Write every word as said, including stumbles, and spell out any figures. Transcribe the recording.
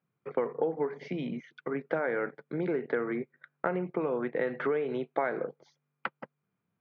for overseas retired military, unemployed and trainee pilots.